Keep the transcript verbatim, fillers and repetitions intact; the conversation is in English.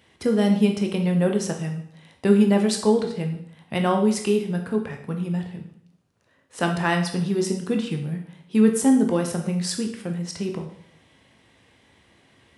Till then he had taken no notice of him, though he never scolded him, and always gave him a kopeck when he met him. Sometimes when he was in good humor, he would send the boy something sweet from his table.